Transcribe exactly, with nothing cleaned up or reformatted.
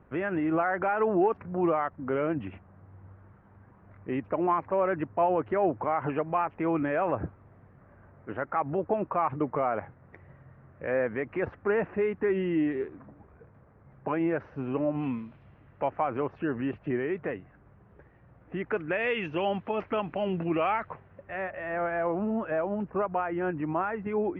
Vendo? E largaram o outro buraco grande. Então uma tora de pau aqui, ó, o carro já bateu nela. Já acabou com o carro do cara. É, vê que esse prefeito aí põe esses homens pra fazer o serviço direito aí. Fica dez homens pra tampar um buraco. É, é, é, um, é um trabalhando demais e o...